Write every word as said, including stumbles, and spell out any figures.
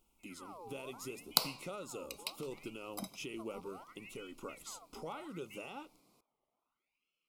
season that existed because of Philip Deneau, Shea Weber, and Carey Price. Prior to that,